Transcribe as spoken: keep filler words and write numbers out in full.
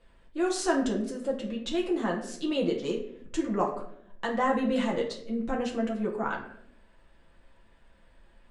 Your sentence is that to be taken hence immediately to the block, and there be beheaded in punishment of your crime.